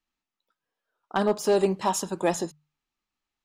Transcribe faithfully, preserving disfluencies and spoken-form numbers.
I'm observing passive-aggressive